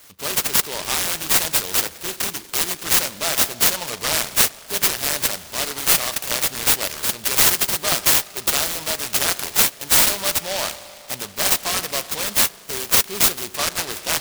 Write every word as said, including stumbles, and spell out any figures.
The place to score high-end essentials at fifty to eighty percent less than similar brands. Get your hands on buttery soft cashmere sweaters from just sixty bucks, Italian leather jackets, and so much more. And the best part about Quince, they exclusively partner with